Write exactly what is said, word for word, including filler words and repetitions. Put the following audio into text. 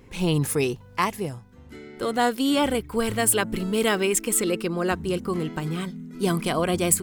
Pain-free. Advil. ¿Todavía recuerdas la primera vez que se le quemó la piel con el pañal? Y aunque ahora ya es